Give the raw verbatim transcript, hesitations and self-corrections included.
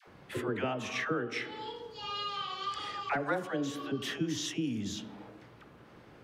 for God's church, I referenced the two C's.